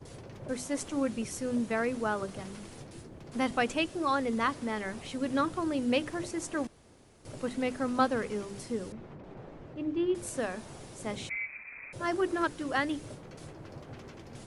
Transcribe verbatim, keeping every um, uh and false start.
her sister would be soon very well again. That by taking on in that manner, she would not only make her sister, but make her mother ill too. Indeed, sir, says she, I would not do anything.